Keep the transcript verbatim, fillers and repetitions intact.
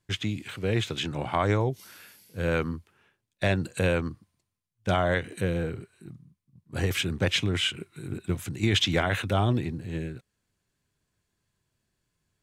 is die geweest. Dat is in Ohio. Um, en um, daar uh, heeft ze een bachelor's, uh, of een eerste jaar gedaan in... Uh,